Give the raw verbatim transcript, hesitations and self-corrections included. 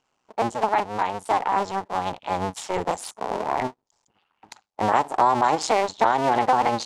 into the right mindset as you're going into the school year. And that's all my shares. John, you want to go ahead and